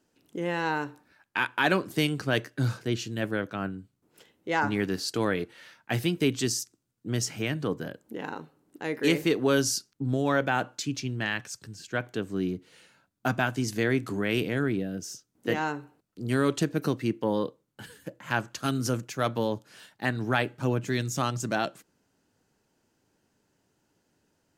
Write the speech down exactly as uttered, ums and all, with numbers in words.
Yeah. I, I don't think like ugh, they should never have gone yeah. near this story. I think they just mishandled it. Yeah, I agree. If it was more about teaching Max constructively about these very gray areas that yeah. neurotypical people have tons of trouble and write poetry and songs about.